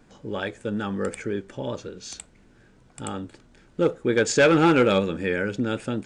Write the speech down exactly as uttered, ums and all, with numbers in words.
like the number of true pauses. And look, we got seven hundred of them here. Isn't that fantastic?